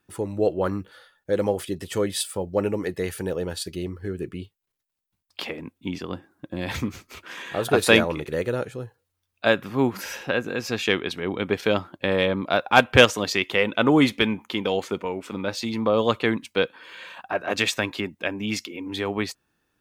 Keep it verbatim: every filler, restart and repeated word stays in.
from what one out of them all, if you had the choice for one of them to definitely miss the game, who would it be? Kent, easily. Um, I was going to say think, Alan McGregor, actually. Uh, well, it's a shout as well, to be fair. Um, I'd personally say Kent. I know he's been kind of off the ball for them this season by all accounts, but I, I just think he, in these games, he always